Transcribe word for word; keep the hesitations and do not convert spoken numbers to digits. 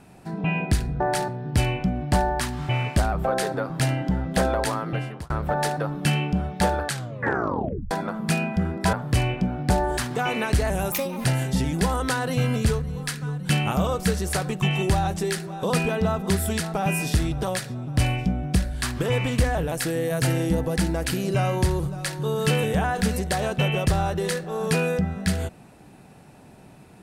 Die for the dough. Tell her one, make she wine for the dough. Tell her, Ghana girl, she want marry me, yo. I hope so she sabi kukuwache. Hope your love go sweet past the sheet up. Baby girl, I say, I say your body na killer, oh. Oh, yeah, I get it tired of your body, oh.